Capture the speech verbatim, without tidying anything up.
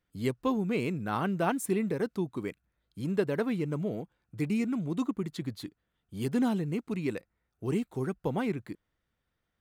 எப்பவுமே நான் தான் சிலிண்டர தூக்குவேன், இந்த தடவ என்னமோ திடீர்னு முதுகு பிடிச்சுக்கிச்சு, எதுனாலனே புரியல, ஒரே குழப்பமா இருக்கு.